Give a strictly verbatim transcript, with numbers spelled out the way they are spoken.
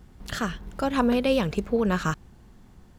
ค่ะก็ทำให้ได้อย่างที่พูดนะคะ